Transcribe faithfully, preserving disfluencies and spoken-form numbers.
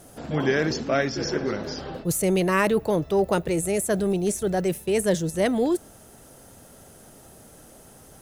Mulheres, Paz e Segurança. O seminário contou com a presença do ministro da Defesa, José Múcio,